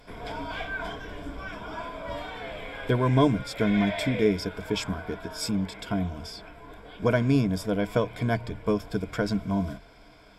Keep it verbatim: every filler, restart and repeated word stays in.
There were moments during my two days at the fish market that seemed timeless. What I mean is that I felt connected both to the present moment